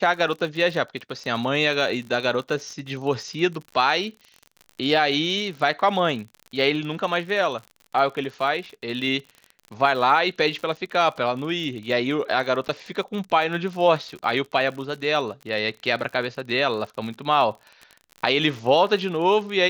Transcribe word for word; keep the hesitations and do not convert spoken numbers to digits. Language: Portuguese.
a garota viajar, porque, tipo assim, a mãe e da garota se divorcia do pai e aí vai com a mãe. E aí ele nunca mais vê ela. Aí o que ele faz? Ele vai lá e pede pra ela ficar, pra ela não ir. E aí a garota fica com o pai no divórcio. Aí o pai abusa dela. E aí quebra a cabeça dela, ela fica muito mal. Aí ele volta de novo e aí